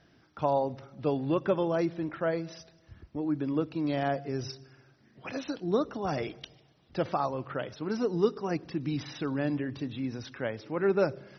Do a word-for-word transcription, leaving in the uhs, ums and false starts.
called The Look of a Life in Christ. What we've been looking at is, what does it look like to follow Christ? What does it look like to be surrendered to Jesus Christ? What are the